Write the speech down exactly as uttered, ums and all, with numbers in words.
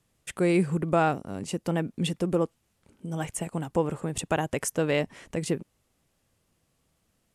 jejich hudba, že to, ne, že to bylo no lehce jako na povrchu, mi připadá textově, takže